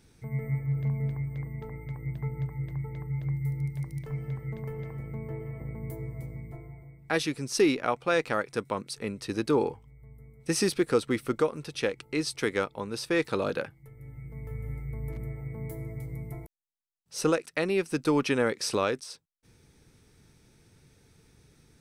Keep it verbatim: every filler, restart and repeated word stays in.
As you can see, our player character bumps into the door. This is because we've forgotten to check is trigger on the sphere collider. Select any of the door generic slides,